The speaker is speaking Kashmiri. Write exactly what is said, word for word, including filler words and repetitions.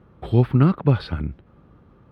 خوفناک باسان۔